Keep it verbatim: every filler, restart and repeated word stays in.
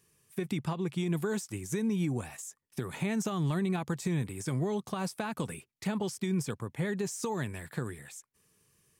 fifty public universities in the U S Through hands-on learning opportunities and world-class faculty, Temple students are prepared to soar in their careers.